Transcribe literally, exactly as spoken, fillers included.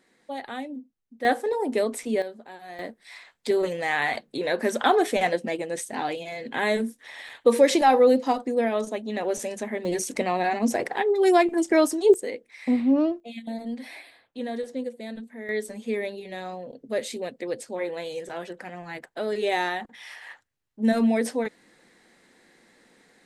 But I'm definitely guilty of uh doing that, you know, because I'm a fan of Megan Thee Stallion. I've before she got really popular, I was like, you know, listening to her music and all that. And I was like, I really like this girl's music. Hmm. And, you know, just being a fan of hers and hearing, you know, what she went through with Tory Lanez, I was just kind of like, oh yeah, no more Tory